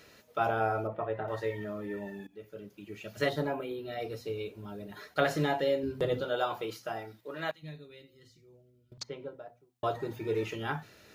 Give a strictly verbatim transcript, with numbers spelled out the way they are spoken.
para mapakita ko sa inyo yung different features niya. Pasensya na maingay kasi umaga na. Kalasin natin, ganito na lang FaceTime. Una natin gagawin is yung single bathroom mod configuration niya.